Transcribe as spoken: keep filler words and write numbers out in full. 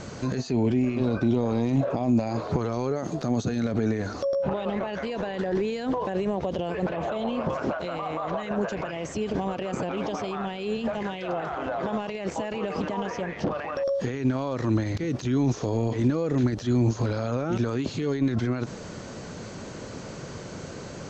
Ese gurí lo tiró, ¿eh? Anda, por ahora estamos ahí en la pelea. Bueno, un partido para el olvido, perdimos cuatro dos contra el Fénix, eh, no hay mucho para decir, vamos arriba Cerrito, seguimos ahí, estamos ahí igual, vamos arriba el Cerro y los gitanos siempre. Enorme, qué triunfo, enorme triunfo la verdad, y lo dije hoy en el primer